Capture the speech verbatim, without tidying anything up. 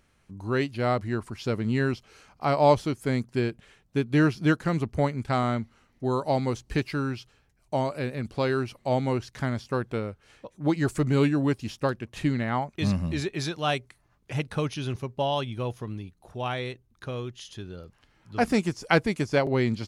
Great job here for seven years. I also think that that there's there comes a point in time where almost pitchers uh, and, and players almost kind of start to what you're familiar with. You start to tune out. Is mm-hmm. is is it like head coaches in football? You go from the quiet coach to the. the I think it's I think it's that way in just